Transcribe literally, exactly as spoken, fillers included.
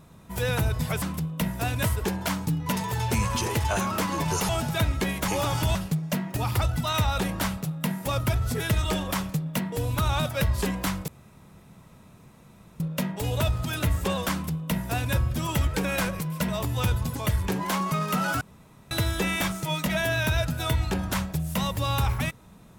تحس انا دي جي احمد ذنبي واموت واحط طاري وبتشي الروح وما بتشي ورب الفوق انا بدونك اظل مخلوق اللي فقدهم صباحي